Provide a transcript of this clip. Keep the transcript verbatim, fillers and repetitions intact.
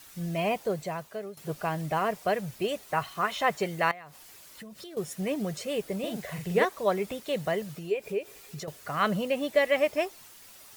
मैं तो जाकर उस दुकानदार पर बेतहाशा चिल्लाया, क्योंकि उसने मुझे इतने घटिया क्वालिटी के बल्ब दिए थे जो काम ही नहीं कर रहे थे।